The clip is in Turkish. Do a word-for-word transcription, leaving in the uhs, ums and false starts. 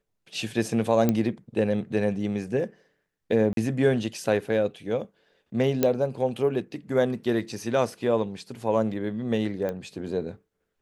şifresini falan girip denem- denediğimizde e, bizi bir önceki sayfaya atıyor. Maillerden kontrol ettik. Güvenlik gerekçesiyle askıya alınmıştır falan gibi bir mail gelmişti bize de.